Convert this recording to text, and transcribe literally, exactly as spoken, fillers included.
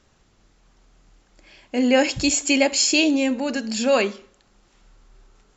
легкий стиль общения будут джой